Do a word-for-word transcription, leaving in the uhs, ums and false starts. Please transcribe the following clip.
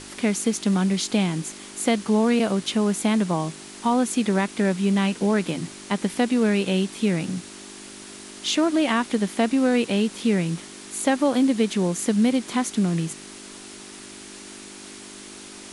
healthcare system understands, said Gloria Ochoa Sandoval, Policy Director of Unite Oregon, at the February eighth hearing. Shortly after the February eighth hearing, several individuals submitted testimonies